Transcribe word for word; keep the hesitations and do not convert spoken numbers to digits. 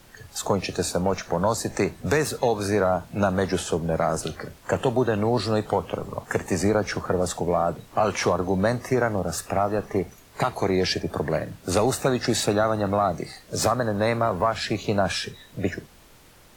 s kojim ćete se moći ponositi bez obzira na međusobne razlike. Kad to bude nužno i potrebno, kritizirat ću hrvatsku vladu, ali ću argumentirano raspravljati kako riješiti probleme. Zaustavit ću iseljavanje mladih. Za mene nema vaših i naših. Biću